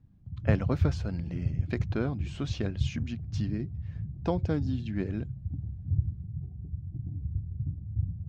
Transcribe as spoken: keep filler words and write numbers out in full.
Elle refaçonne les vecteurs du social subjectivé tant individuel